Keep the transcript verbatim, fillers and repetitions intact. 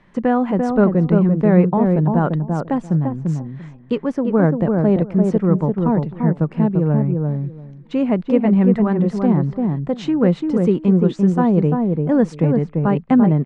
Tibble had spoken to him very often about specimens. It was a word that played a considerable part in her vocabulary. She had given him to understand that she wished to see English society illustrated by eminent